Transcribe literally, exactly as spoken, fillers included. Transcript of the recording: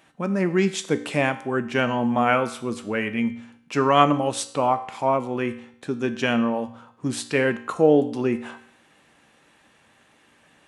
When they reached the camp where General Miles was waiting, Geronimo stalked haughtily to the general, who stared coldly